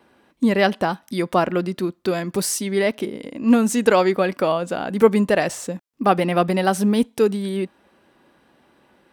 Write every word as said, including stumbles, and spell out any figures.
In realtà io parlo di tutto, è impossibile che non si trovi qualcosa di proprio interesse. Va bene, va bene, la smetto di